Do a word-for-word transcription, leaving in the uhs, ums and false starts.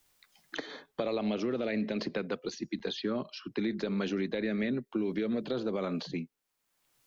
Per a la mesura de la intensitat de precipitació s'utilitzen majoritàriament pluviòmetres de balancí.